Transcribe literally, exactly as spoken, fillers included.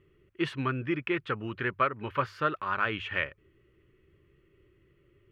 اس مندر کے چبوترے پر مفصل آرائش ہے۔